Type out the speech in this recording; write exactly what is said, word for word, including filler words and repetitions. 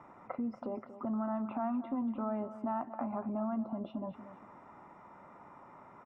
acoustics, then when I'm trying to enjoy a snack I have no intention of